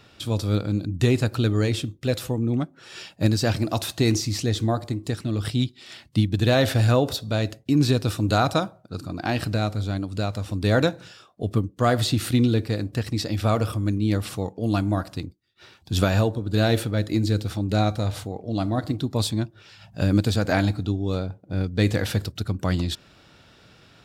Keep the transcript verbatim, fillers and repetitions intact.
wat we een data collaboration platform noemen. En dat is eigenlijk een advertentie slash marketing technologie die bedrijven helpt bij het inzetten van data. Dat kan eigen data zijn of data van derden. Op een privacyvriendelijke en technisch eenvoudige manier voor online marketing. Dus wij helpen bedrijven bij het inzetten van data voor online marketing toepassingen. Uh, met dus uiteindelijke doel uh, uh, beter effect op de campagnes.